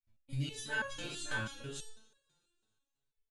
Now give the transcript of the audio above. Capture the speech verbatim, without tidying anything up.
These not these not